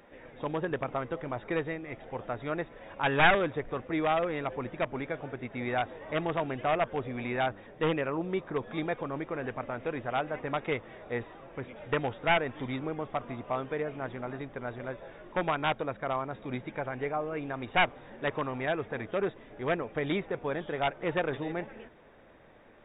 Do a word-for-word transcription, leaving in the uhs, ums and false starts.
Somos el departamento que más crece en exportaciones al lado del sector privado y en la política pública de competitividad. Hemos aumentado la posibilidad de generar un microclima económico en el departamento de Risaralda, tema que es pues demostrar el turismo. Hemos participado en ferias nacionales e internacionales como ANATO, las caravanas turísticas han llegado a dinamizar la economía de los territorios y bueno, feliz de poder entregar ese resumen